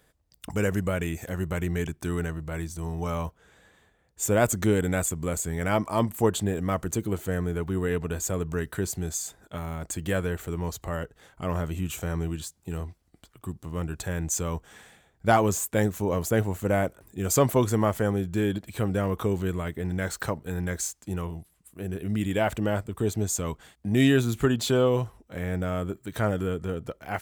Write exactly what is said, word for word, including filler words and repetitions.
but everybody, everybody made it through and everybody's doing well. So that's good, and that's a blessing. And I'm I'm fortunate in my particular family that we were able to celebrate Christmas uh, together for the most part. I don't have a huge family. We just, you know, a group of under ten. So that was thankful. I was thankful for that. You know, some folks in my family did come down with COVID, like in the next couple, in the next, you know, in the immediate aftermath of Christmas. So New Year's was pretty chill, and uh, the, the kind of the, the the